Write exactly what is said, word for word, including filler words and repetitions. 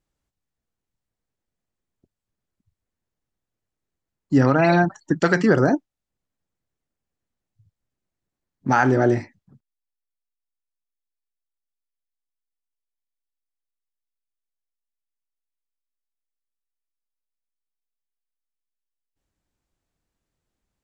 Y ahora te toca a ti, ¿verdad? Vale, vale.